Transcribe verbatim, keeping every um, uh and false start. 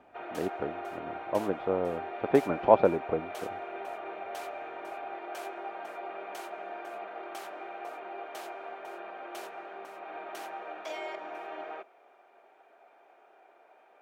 med et point. Men omvendt så, så fik man trods alt et point. Så.